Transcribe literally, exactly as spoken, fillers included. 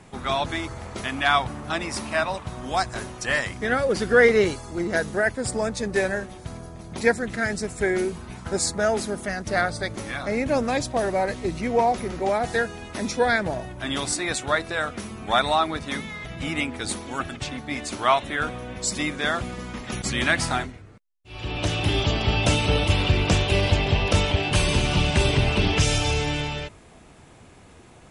Galbi, and now Honey's Kettle. What a day. You know, it was a great eat. We had breakfast, lunch, and dinner, different kinds of food. The smells were fantastic. Yeah. And you know, the nice part about it is you all can go out there and try them all. And you'll see us right there, right along with you, eating, because we're in Cheap Eats. Ralph here, Steve there. See you next time.